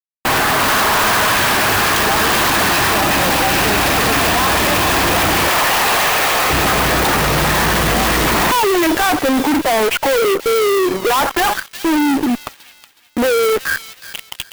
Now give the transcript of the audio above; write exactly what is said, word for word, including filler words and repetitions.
În curtea școlii de viață sunt de